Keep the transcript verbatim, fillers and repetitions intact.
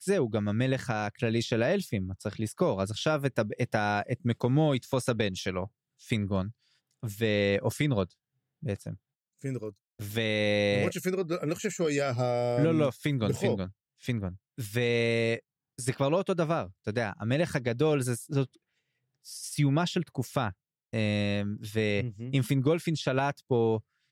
זה, הוא גם המלך הכללי של האלפים, צריך לזכור. אז עכשיו את, את, את מקומו יתפוס הבן שלו, פינגון, ו... או פינרוד, בעצם. פינרוד. ו... למרות שפינרוד, אני לא חושב שהוא היה ה... לא, לא, פינגון, בכור. פינגון, פינגון. וזה כבר לא אותו דבר, אתה יודע, המלך הגדול, זה, זאת סיומה של תקופה, ואם פינגולפין שלט פה